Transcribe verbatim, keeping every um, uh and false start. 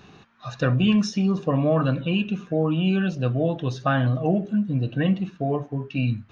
After being sealed for more than eighty-four years, the vault was finally opened in the twenty-four fourteen.